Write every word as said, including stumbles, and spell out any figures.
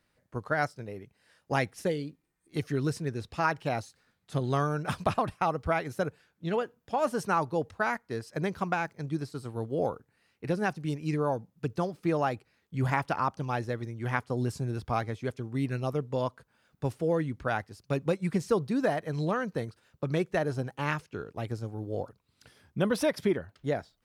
procrastinating. Like, say, if you're listening to this podcast to learn about how to practice, instead of, you know what, pause this now, go practice, and then come back and do this as a reward. It doesn't have to be an either or, but don't feel like you have to optimize everything. You have to listen to this podcast. You have to read another book before you practice. But but you can still do that and learn things, but make that as an after, like as a reward. Number six, Peter. Yes.